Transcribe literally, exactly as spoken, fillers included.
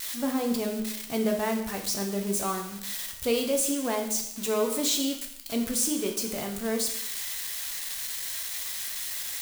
behind him and the bagpipes under his arm, played as he went, drove the sheep, and proceeded to the emperor's